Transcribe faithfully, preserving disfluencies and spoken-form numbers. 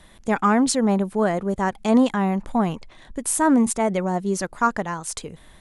Their arms are made of wood without any iron point, but some instead they will have used a crocodile's tooth.